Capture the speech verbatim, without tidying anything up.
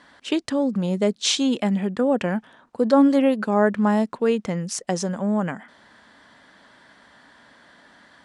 She told me that she and her daughter could only regard my acquaintance as an honor.